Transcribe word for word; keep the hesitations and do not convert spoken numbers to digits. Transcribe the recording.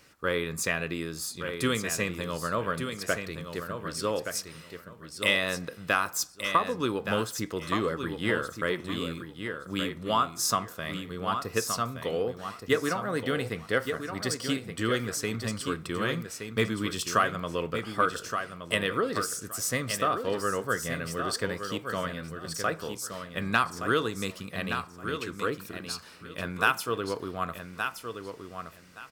right? Insanity is you know, right. doing Insanity the same thing over and over and expecting different results. And that's probably what most people do every year, right? We we want something, we want to hit some goal, yet we don't really do anything different. We just keep doing the same things we're doing. Maybe we just try them a little bit harder. And it really just, it's the same stuff over and over again, and we're just going to keep going in cycles and not really making any major breakthroughs. And that's really what we want to. And that's really what we want to.